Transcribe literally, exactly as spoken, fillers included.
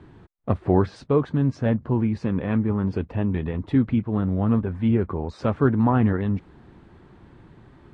A force spokesman said police and ambulance attended and two people in one of the vehicles suffered minor injuries.